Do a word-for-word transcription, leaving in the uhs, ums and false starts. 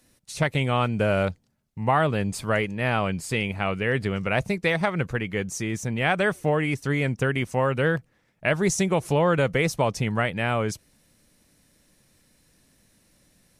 checking on the Marlins right now and seeing how they're doing, but I think they're having a pretty good season. Yeah, they're forty-three and thirty-four. They're every single Florida baseball team right now is